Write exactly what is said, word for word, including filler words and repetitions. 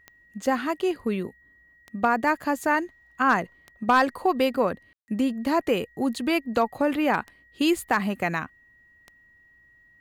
ᱡᱟᱦᱟᱸᱜᱮ ᱦᱩᱭᱩᱜ, ᱵᱟᱫᱟᱠᱷᱥᱟᱱ ᱟᱨ ᱵᱟᱞᱠᱷ ᱵᱮᱜᱚᱨ ᱫᱤᱜᱫᱷᱟᱹ ᱛᱮ ᱩᱡᱵᱮᱠ ᱫᱚᱠᱷᱚᱞ ᱨᱮᱭᱟᱜ ᱦᱤᱸᱥ ᱛᱟᱦᱮᱸ ᱠᱟᱱᱟ ᱾